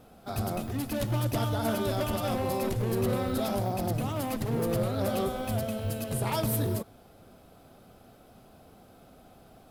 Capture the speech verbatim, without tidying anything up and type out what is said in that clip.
ike pàtàkì àpapọ̀ ìrọ̀lá ìrọ̀lá sáàsì.